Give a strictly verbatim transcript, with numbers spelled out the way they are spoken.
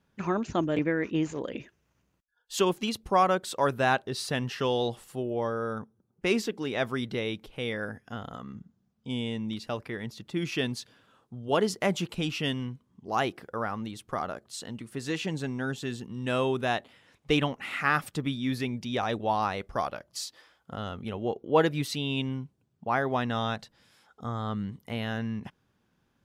harm somebody very easily. So if these products are that essential for basically everyday care um, in these healthcare institutions, what is education like around these products? And do physicians and nurses know that they don't have to be using D I Y products? Um, you know, what what have you seen? Why or why not? Um, and